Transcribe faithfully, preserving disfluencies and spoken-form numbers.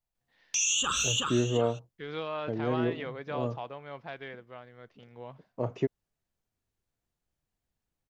那比如说，比如说台感觉有，湾有个叫嗯草东没有派对的，不知道你有没有听过？哦，听